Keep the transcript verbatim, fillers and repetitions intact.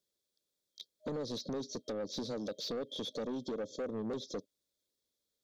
Enesestmõistetavalt sisaldaks see otsus ka riigireformi mõistet.